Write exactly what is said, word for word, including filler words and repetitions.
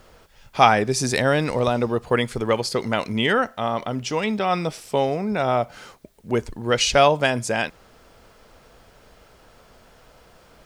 Hi, this is Aaron Orlando reporting for the Revelstoke Mountaineer. Um, I'm joined on the phone uh, with Rachelle Van Zandt.